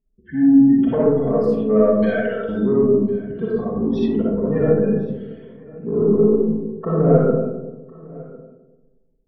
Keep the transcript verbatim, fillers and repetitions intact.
Puis, trois phrases qui va peut-être un peu aussi que la première, mais euh, comme la